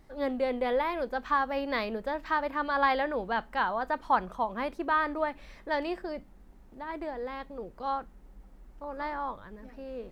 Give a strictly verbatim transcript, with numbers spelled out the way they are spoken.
เงินเดือนเดือนแรกหนูจะพาไปไหนหนูจะพาไปทำอะไรแล้วหนูแบบกะว่าจะผ่อนของให้ที่บ้านด้วยแล้วนี่คือได้เดือนแรกหนูก็โดนไล่ออกอ่ะนะพี่